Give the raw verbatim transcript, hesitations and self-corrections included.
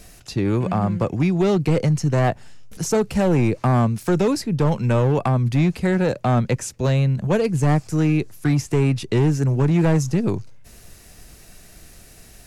too. Mm-hmm. Um, but we will get into that. So Kelly, um, for those who don't know, um, do you care to um, explain what exactly Free Stage is and what do you guys do?